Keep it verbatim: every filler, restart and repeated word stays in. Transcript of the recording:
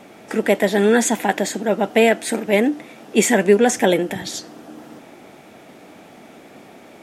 Croquetes en una safata sobre paper absorbent i serviu-les calentes.